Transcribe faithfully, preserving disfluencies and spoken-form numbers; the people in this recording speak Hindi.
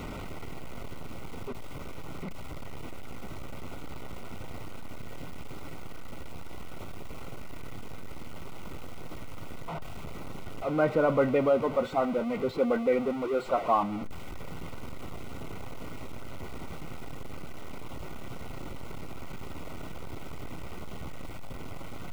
अब मैं चला बर्थडे बॉय को परेशान करने के, उसके बर्थडे के दिन मुझे उसका काम है।